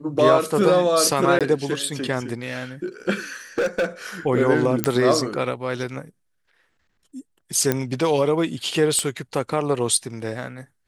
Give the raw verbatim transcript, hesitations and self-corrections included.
Bir Bartıra haftada bartıra sanayide şey bulursun çekecek. kendini yani. O Öyle mi yollarda diyorsun racing abi? arabayla. ne- Senin bir de o arabayı iki kere söküp takarlar o Ostim'de yani.